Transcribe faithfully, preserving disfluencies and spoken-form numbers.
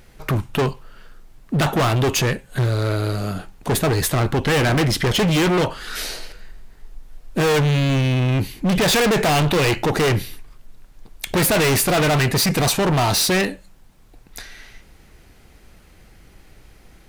tutto da quando c'è eh, questa destra al potere. A me dispiace dirlo, ehm, mi piacerebbe tanto, ecco, che questa destra veramente si trasformasse